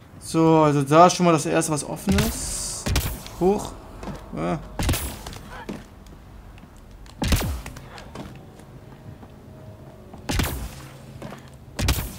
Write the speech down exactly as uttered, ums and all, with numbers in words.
So, also da ist schon mal das erste, was offen ist. Hoch. Ja.